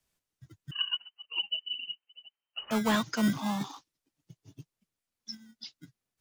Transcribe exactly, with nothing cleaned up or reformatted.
You're welcome all.